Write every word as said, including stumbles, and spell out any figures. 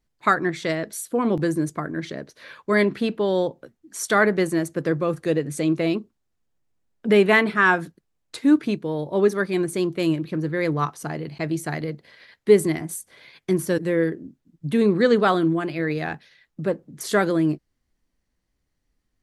partnerships, formal business partnerships, wherein people start a business, but they're both good at the same thing. They then have two people always working on the same thing, and it becomes a very lopsided, heavy-sided business. And so they're doing really well in one area, but struggling